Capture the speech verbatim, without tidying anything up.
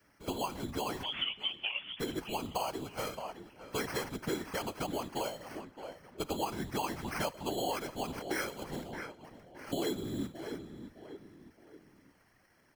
The one who joins is this one body with her. But it says the two shall become one flesh. But the one who joins himself to the Lord is one spirit with him.